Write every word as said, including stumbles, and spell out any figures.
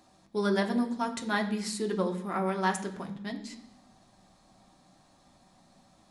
Will eleven o'clock tonight be suitable for our last appointment?